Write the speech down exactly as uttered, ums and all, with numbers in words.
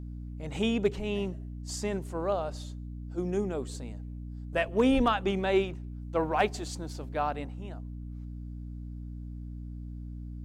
And He became sin for us who knew no sin, that we might be made the righteousness of God in Him.